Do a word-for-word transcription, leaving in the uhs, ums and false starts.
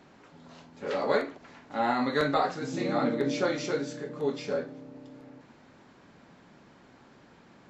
Put it that way. And we're going back to the C nine. We're going to show you show this chord shape.